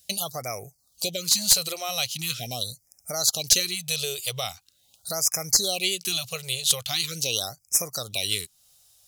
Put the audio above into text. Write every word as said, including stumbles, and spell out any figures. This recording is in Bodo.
आफादाव गोबांसिन सोद्रोमा लाखिनो हानाय राजखान्थियारि दोलो एबा राजखान्थियारि दोलोफोरनि जथाय हान्जाया सरकार दायो।